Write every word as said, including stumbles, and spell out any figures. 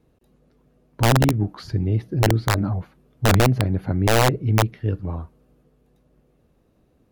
Bondy wuchs zunächst in Lausanne auf, wohin seine Familie emigriert war.